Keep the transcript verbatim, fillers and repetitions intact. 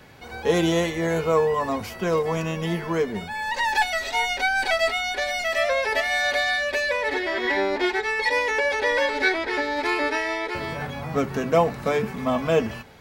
eighty-eight years old and I'm still winning these ribbons. But they don't pay for my medicine.